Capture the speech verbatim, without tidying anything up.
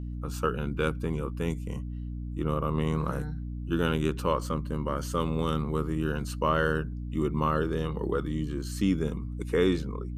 a certain depth in your thinking. You know what I mean? Like, mm-hmm. you're going to get taught something by someone, whether you're inspired, you admire them, or whether you just see them occasionally.